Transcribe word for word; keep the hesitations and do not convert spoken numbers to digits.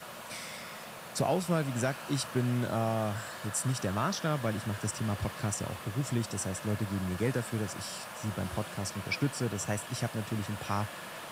Zur Auswahl, wie gesagt, ich bin äh, jetzt nicht der Maßstab, weil ich mache das Thema Podcast ja auch beruflich. Das heißt, Leute geben mir Geld dafür, dass ich sie beim Podcast unterstütze. Das heißt, ich habe natürlich ein paar